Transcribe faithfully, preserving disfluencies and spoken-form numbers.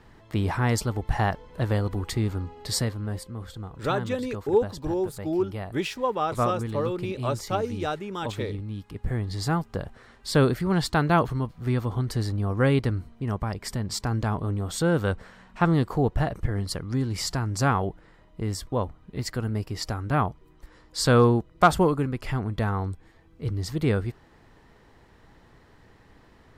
the highest level pet available to them to save the most most amount of time. રાજ્યની okay grove school વિશ્વ વારસા સ્થળોની અસ્થાયી યાદીમાં છે. Unique appearances out there. So if you want to stand out from the other hunters in your raid and, you know, by extent stand out on your server, having a cool pet appearance that really stands out is, well, it's going to make it stand out. So that's what we're going to be counting down in this video. If you